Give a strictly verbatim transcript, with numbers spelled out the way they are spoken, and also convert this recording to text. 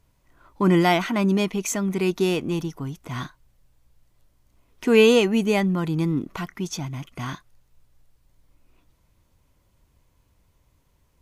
오늘날 하나님의 백성들에게 내리고 있다. 교회의 위대한 머리는 바뀌지 않았다.